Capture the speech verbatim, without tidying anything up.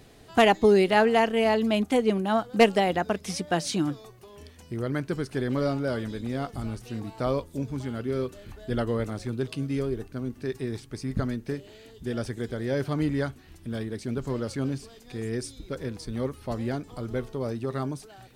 para poder hablar realmente de una verdadera participación. Igualmente, pues queremos darle la bienvenida a nuestro invitado, un funcionario de la Gobernación del Quindío, directamente, eh, específicamente de la Secretaría de Familia, en la Dirección de Poblaciones, que es el señor Fabián Alberto Vadillo Ramos,